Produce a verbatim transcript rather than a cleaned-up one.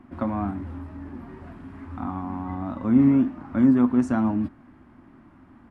kama oyinza okwesanga